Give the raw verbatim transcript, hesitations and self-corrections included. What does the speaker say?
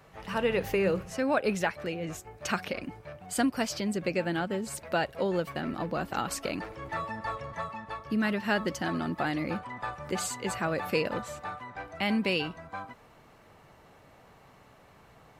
How did it feel? So what exactly is tucking? Some questions are bigger than others, but all of them are worth asking. You might have heard the term non-binary. This is how it feels. N B.